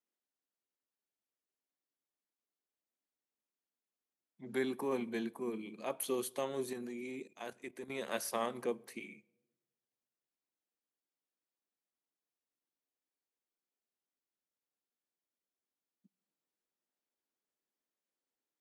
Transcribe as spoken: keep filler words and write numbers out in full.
बिल्कुल, बिल्कुल। अब सोचता हूँ ज़िंदगी अ, इतनी आसान कब थी।